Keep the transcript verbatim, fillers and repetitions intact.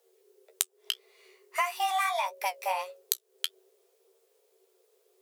Xexi la le keke.